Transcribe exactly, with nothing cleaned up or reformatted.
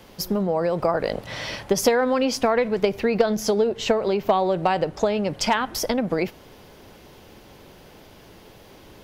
Memorial Garden. The ceremony started with a three-gun salute, shortly followed by the playing of taps and a brief